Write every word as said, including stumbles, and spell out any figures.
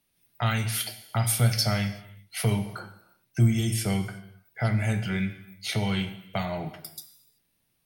Aifft, Abertai, ffowc, ddwyieithog, carnhedryn, lloi, bawb.